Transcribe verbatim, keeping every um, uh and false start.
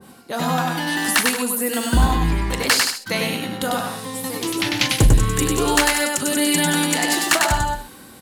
your heart. Cause we was in the mall, but that shit stay in the dark. People way up, put it on you, got your